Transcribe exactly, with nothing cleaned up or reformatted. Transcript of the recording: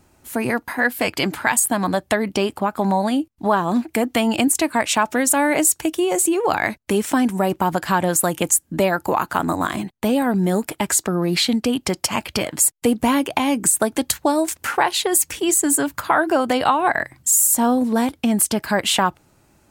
For your perfect impress them on the third date guacamole? Well, good thing Instacart shoppers are as picky as you are. They find ripe avocados like it's their guac on the line. They are milk expiration date detectives. They bag eggs like the twelve precious pieces of cargo they are. So let Instacart shop.